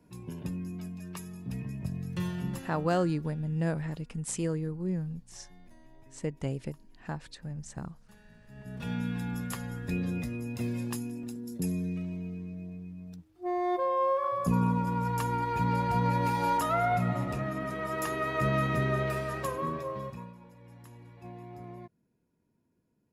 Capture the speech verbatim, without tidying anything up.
"How well you women know how to conceal your wounds," said David, half to himself.